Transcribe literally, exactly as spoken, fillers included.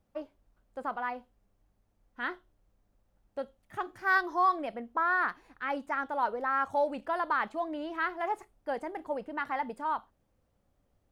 ตรวจสอบอะไรฮะตัวข้างๆห้องเนี่ยเป็นป้าไอจามตลอดเวลาโควิดก็ระบาดช่วงนี้ฮะแล้วถ้าเกิดฉันเป็นโควิดขึ้นมาใครรับผิดชอบ